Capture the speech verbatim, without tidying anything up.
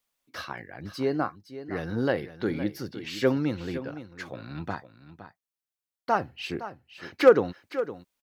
坦然接纳人类对于自己生命力的崇拜。但是，这种这种